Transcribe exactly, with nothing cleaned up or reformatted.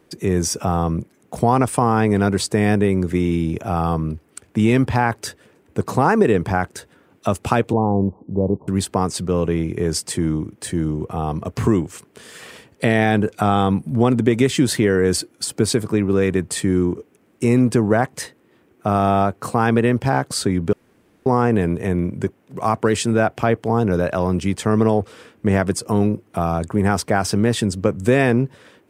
is um, quantifying and understanding the um, the impact, the climate impact of pipelines that its responsibility is to to um, approve. And um, one of the big issues here is specifically related to indirect uh, climate impacts. So you build a pipeline, and, and the operation of that pipeline or that L N G terminal may have its own uh, greenhouse gas emissions. But then